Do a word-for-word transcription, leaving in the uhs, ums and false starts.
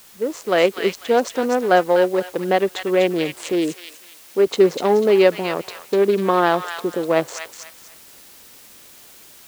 This lake is just on a level with the Mediterranean Sea, which is only about thirty miles to the west.